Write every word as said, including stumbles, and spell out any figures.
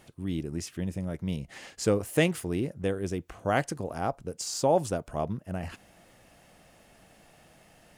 read, at least if you're anything like me. So thankfully, there is a practical app that solves that problem, and I